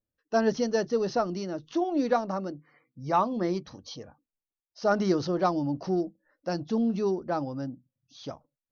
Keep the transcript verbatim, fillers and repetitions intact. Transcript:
但是现在这位上帝呢，终于让他们扬眉吐气了。上帝有时候让我们哭，但终究让我们笑。